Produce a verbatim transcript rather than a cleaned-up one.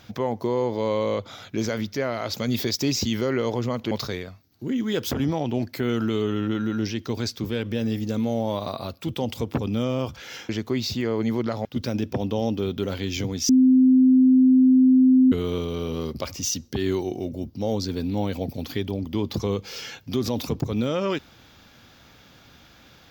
On peut encore euh, les inviter à, à se manifester s'ils veulent rejoindre l'entrée. Oui, oui, absolument. Donc euh, le, le, le GECO reste ouvert bien évidemment à, à tout entrepreneur. Le GECO ici euh, au niveau de la tout indépendant de, de la région ici. Euh, participer au, au groupement, aux événements et rencontrer donc d'autres, d'autres entrepreneurs.